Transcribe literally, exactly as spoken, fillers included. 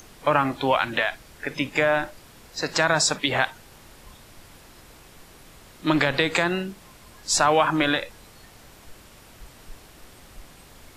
orang tua Anda ketika secara sepihak menggadaikan sawah milik